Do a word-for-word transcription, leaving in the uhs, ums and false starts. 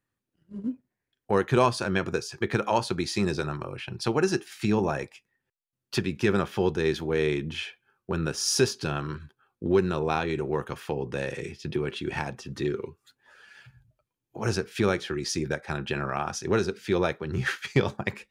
Mhm. Or it could also, I remember this, it could also be seen as an emotion. So what does it feel like to be given a full day's wage when the system wouldn't allow you to work a full day to do what you had to do? What does it feel like to receive that kind of generosity? What does it feel like when you feel like